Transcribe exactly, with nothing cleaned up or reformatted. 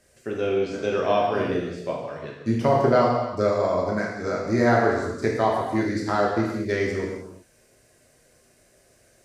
for those that are operating in the spot market. You talked about the uh, the, the the average to take off a few of these higher peaking days.